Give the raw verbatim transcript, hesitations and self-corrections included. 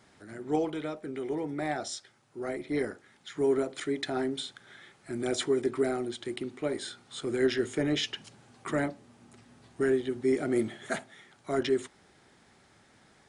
And I rolled it up into a little mass right here. It's rolled up three times, and that's where the ground is taking place. So there's your finished crimp, ready to be, I mean, R J